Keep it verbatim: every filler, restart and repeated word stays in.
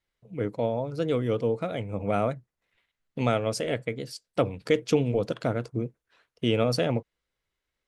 Bởi có rất nhiều yếu tố khác ảnh hưởng vào ấy, nhưng mà nó sẽ là cái, cái tổng kết chung của tất cả các thứ, thì nó sẽ là một